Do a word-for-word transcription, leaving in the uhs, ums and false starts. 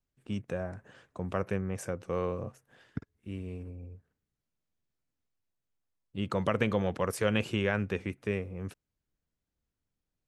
quita, comparten mesa todos y, y comparten como porciones gigantes, ¿viste? En